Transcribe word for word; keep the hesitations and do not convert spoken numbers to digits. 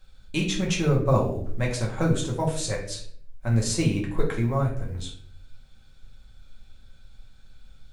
Each mature bulb makes a host of offsets, and the seed quickly ripens.